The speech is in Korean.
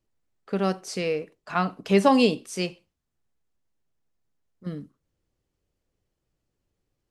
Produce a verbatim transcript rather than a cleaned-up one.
그렇지. 강, 개성이 있지. 음.